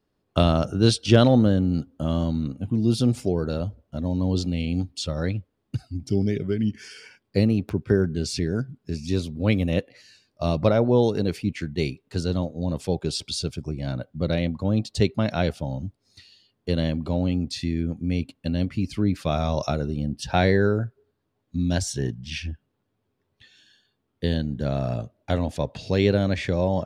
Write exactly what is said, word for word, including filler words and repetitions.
Uh, this gentleman um, who lives in Florida, I don't know his name, sorry, don't have any any preparedness here, is just winging it, uh, but I will in a future date because I don't want to focus specifically on it. But I am going to take my iPhone and I am going to make an M P three file out of the entire message. And uh, I don't know if I'll play it on a show.